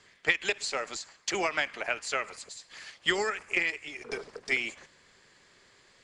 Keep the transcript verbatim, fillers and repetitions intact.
paid lip service to our mental health services. You're, uh, the, the